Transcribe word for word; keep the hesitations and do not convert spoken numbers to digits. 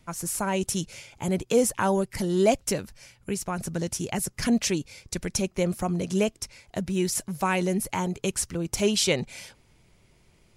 our society, and it is our collective responsibility as a country to protect them from neglect, abuse, violence, and exploitation.